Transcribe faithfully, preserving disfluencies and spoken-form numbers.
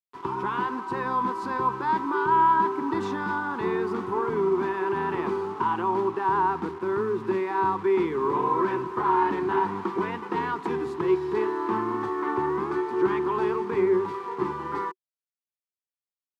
Trying to tell myself that my condition is improving, and if I don't die by Thursday, I'll be roaring Friday night. Went down to the snake pit, drank a little beer.